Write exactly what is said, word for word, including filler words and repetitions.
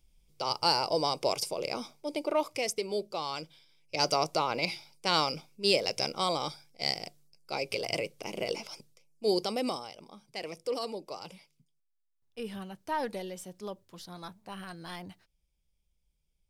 ta, ää, omaan portfolioon. Mutta niinku rohkeasti mukaan. Ja tota, niin, tämä on mieletön ala, ää, kaikille erittäin relevantti. Muutamme maailmaa. Tervetuloa mukaan. Ihana, täydelliset loppusanat tähän näin.